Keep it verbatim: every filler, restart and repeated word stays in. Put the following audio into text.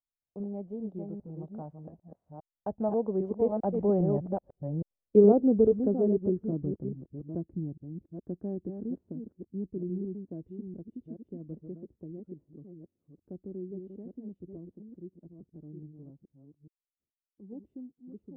У меня деньги идут мимо кассы. От налоговой теперь отбоя нет. И ладно бы рассказали только об этом. Так нет. Какая-то крыса не поленилась сообщить практически обо всех обстоятельствах, которые я тщательно пытался скрыть от посторонних глаз. В общем,